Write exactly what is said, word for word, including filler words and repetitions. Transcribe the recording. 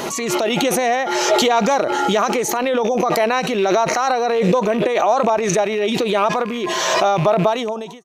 इस तरीके से है कि अगर यहाँ के स्थानीय लोगों का कहना है कि लगातार अगर एक दो घंटे और बारिश जारी रही तो यहाँ पर भी बर्फबारी होने की